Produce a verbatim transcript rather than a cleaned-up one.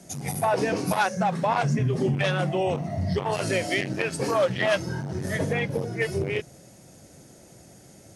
que fazemos parte da base do governador João Azevedo, desse projeto que tem contribuído